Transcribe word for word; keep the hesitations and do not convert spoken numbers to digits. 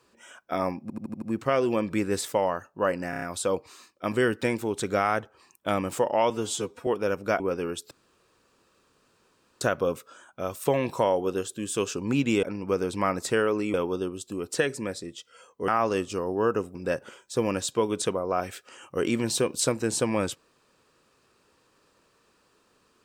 um, we probably wouldn't be this far right now. So I'm very thankful to God um, and for all the support that I've got, whether it's type of uh, phone call, whether it's through social media, and whether it's monetarily, uh, whether it was through a text message or knowledge or a word of that someone has spoken to my life, or even so, something someone has